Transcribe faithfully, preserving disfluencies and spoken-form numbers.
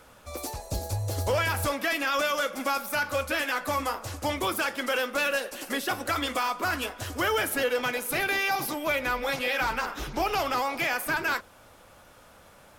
Oya songei na wewe pumbavu zako tena koma. Punguza kimbele mbele, mishafu kama mimba apanya. Wewe sere mani sere ya uzuwe na mwenye rana. Mbona unaongea sana?